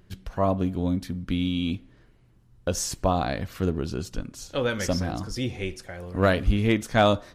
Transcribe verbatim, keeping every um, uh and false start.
is probably going to be a spy for the Resistance. Oh, that makes somehow. sense because he hates Kylo Ren. Right, he hates Kylo.